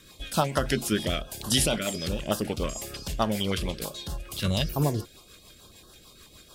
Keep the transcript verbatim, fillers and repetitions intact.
感覚っつうか時差があるのね、あそことは奄美大島とは。じゃない？奄美